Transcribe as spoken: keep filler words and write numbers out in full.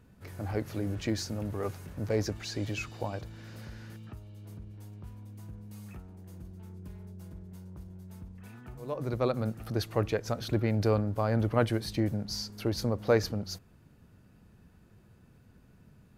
and hopefully reduce the number of invasive procedures required. A lot of the development for this project has actually been done by undergraduate students through summer placements.